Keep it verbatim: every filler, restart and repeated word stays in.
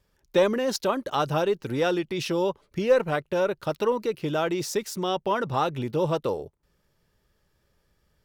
તેમણે સ્ટંટ આધારિત reality show 'fear factor Khatron કે ખિલાડી સિક્સ'માં પણ ભાગ લીધો હતો.